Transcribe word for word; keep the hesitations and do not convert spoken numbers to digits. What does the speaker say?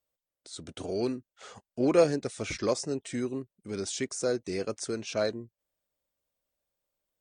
zu bedrohen oder hinter verschlossenen Türen über das Schicksal derer zu entscheiden?